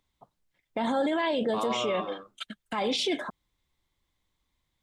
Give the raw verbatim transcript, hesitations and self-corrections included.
然后另外一个就是啊，韩式烤。